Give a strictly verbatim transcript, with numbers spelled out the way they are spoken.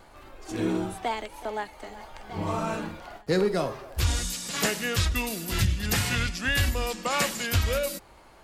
two, Static Selector, one. Here we go. Back in school, we used to dream about this.